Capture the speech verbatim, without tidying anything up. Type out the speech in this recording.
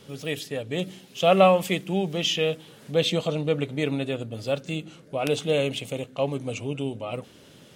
بتغير سي بي ان شاء الله نفيتو باش باش يخرج من باب الكبير من نادي بنزرتي، وعلاش لا يمشي فريق قومي بمجهوده وبعرق.